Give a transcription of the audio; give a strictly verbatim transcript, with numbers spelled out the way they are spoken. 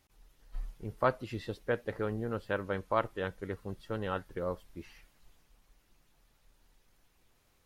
Infatti ci si aspetta che ognuno serva in parte anche le funzioni altri auspici.